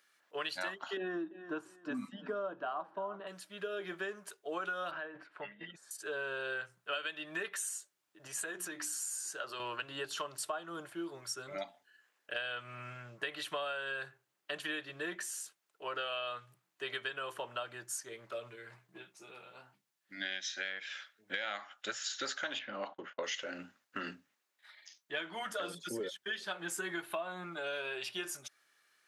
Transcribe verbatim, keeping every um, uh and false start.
Und ich ja. denke, dass der Sieger davon entweder gewinnt oder halt vom East, äh, weil wenn die Knicks, die Celtics, also wenn die jetzt schon zwei null in Führung sind, ja. ähm, denke ich mal, entweder die Knicks oder der Gewinner vom Nuggets gegen Thunder wird. Äh, nee, safe. Ja, das, das kann ich mir auch gut vorstellen. Hm. Ja, gut, also das, das cool. Gespräch hat mir sehr gefallen. Äh, ich gehe jetzt in